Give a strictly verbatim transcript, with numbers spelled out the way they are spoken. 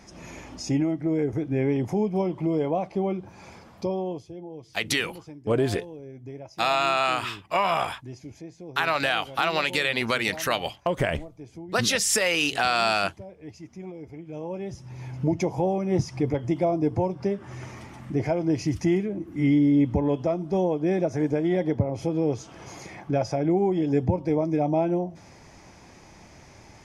sino en clubes de fútbol, clubes de básquetbol. Todos hemos, I do. What is it? Uh, uh, I don't know. I don't want to get anybody in trouble. Okay. Let's just say, uh... muchos jóvenes que practicaban deporte dejaron de existir y, por lo tanto, desde la Secretaría, que para nosotros la salud y el deporte van de la mano,